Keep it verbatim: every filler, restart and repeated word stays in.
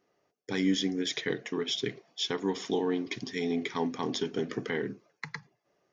By using this characteristic, several fluorine-containing compounds have been prepared.